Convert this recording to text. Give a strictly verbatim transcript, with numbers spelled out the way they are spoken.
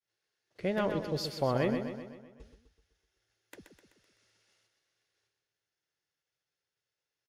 Okay, now it was fine.